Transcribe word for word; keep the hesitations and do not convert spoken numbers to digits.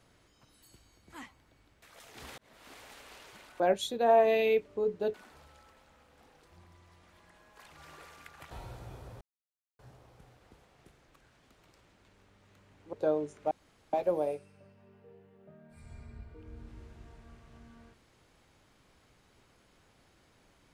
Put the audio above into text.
Where should I put the... those, by, by the way.